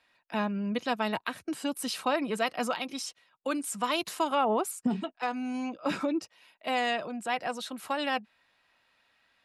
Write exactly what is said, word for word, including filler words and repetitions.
ähm, mittlerweile achtundvierzig Folgen. Ihr seid also eigentlich uns weit voraus ähm, und, äh, und seid also schon voll da